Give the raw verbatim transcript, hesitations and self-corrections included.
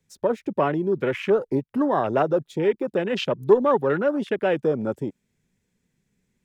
સ્પષ્ટ પાણીનું દૃશ્ય એટલું આહલાદક છે કે તેને શબ્દોમાં વર્ણવી શકાય તેમ નથી!